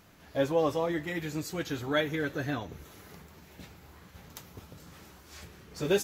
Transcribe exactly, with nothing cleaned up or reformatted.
as well as all your gauges and switches right here at the helm. So this